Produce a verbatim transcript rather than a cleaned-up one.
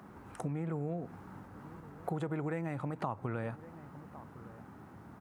กูไม่รู้กูจะไปรู้ได้ไงเขาไม่ตอบกูเลยอะ